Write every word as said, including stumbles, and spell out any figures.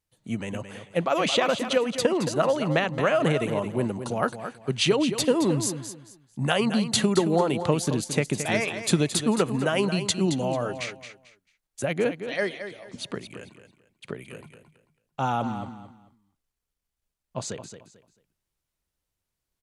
You may know. And by the way, shout out to Joey Toons. Not only Matt Brown hitting on Wyndham Clark, but Joey Toons, ninety-two to one. He posted his tickets to the tune of ninety-two large. Is that good? There you go. It's pretty good. It's pretty good. Um, I'll save it.